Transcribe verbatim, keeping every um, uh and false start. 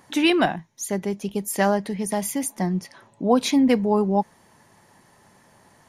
"Dreamer," said the ticket seller to his assistant, watching the boy walk.